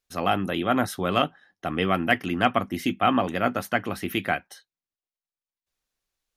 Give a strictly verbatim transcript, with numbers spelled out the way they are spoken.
Zelanda i Veneçuela també van declinar participar malgrat estar classificats.